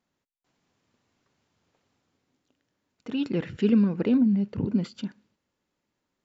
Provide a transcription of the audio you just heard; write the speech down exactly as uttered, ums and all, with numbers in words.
триллер фильма временные трудности